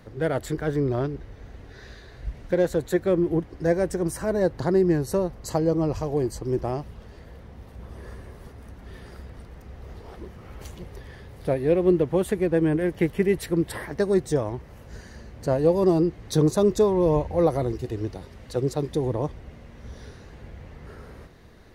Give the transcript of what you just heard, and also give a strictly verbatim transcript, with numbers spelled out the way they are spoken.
내일 아침까지는. 그래서 지금 내가 지금 산에 다니면서 촬영을 하고 있습니다. 자, 여러분들 보시게 되면 이렇게 길이 지금 잘 되고 있죠. 자, 요거는 정상적으로 올라가는 길입니다. 정상적으로.